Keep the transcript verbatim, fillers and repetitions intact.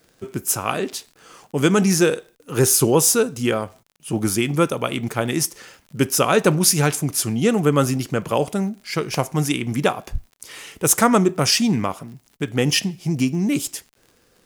bezahlt. Und wenn man diese Ressource, die ja so gesehen wird, aber eben keine ist, bezahlt, dann muss sie halt funktionieren. Und wenn man sie nicht mehr braucht, dann schafft man sie eben wieder ab. Das kann man mit Maschinen machen, mit Menschen hingegen nicht.